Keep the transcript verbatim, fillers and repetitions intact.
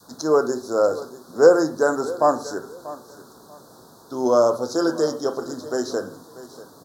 give this uh, very generous sponsorship to uh, facilitate your participation